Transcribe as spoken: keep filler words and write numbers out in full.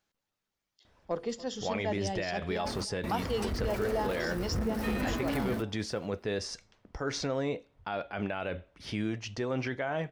wanting to be his dad. We also said he looks up to Ric Flair. I think he'll be able to do something with this. Personally, I, I'm not a huge Dillinger guy,